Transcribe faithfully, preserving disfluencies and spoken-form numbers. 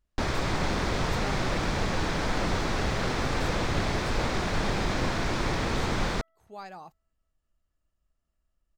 Quite off.